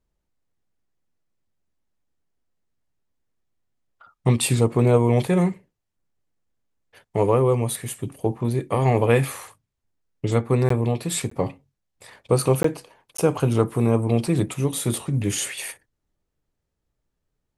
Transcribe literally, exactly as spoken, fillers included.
Un petit japonais à volonté, là? En vrai, ouais, moi, ce que je peux te proposer. Ah, en vrai, pff, japonais à volonté, je sais pas. Parce qu'en fait, tu sais, après le japonais à volonté, j'ai toujours ce truc de je suis.